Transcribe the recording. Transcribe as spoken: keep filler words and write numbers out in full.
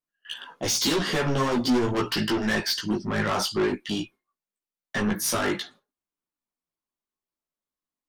I still have no idea what to do next with my Raspberry Pi. Emmet sighed.